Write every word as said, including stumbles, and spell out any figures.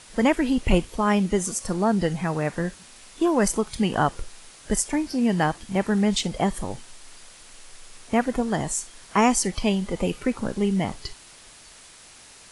Whenever he paid flying visits to London, however, he always looked me up, but strangely enough never mentioned Ethel. Nevertheless, I ascertained that they frequently met.